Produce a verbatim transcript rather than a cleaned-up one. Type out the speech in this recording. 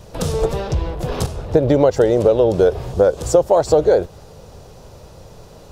Didn't do much reading, but a little bit. But so far, so good.